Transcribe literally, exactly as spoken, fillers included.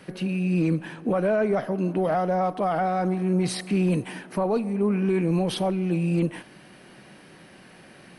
ولا يحض على طعام المسكين فويل للمصلين